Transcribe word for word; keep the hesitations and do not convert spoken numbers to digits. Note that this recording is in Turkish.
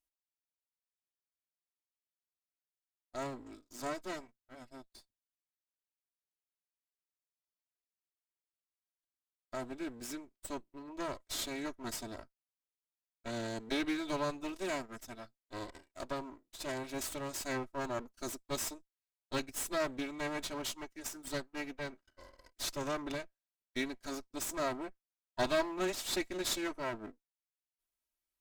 Abi zaten evet, evet. Abi de bizim toplumda şey yok mesela. Ee, birbirini dolandırdı ya mesela. Ee, adam bir tane restoran sahibi falan abi kazıklasın. Ya gitsin abi birinin eve çamaşır makinesini düzeltmeye giden e, işte adam bile birini kazıklasın abi. Adamda hiçbir şekilde şey yok abi.